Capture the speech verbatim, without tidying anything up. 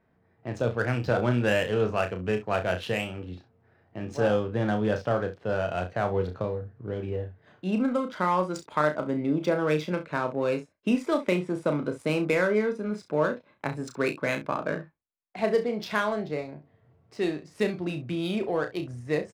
And so for him to win that, it was like a big like a change. And so wow. then uh, we uh, started the uh, Cowboys of Color rodeo. Even though Charles is part of a new generation of cowboys, he still faces some of the same barriers in the sport as his great-grandfather. Has it been challenging to simply be or exist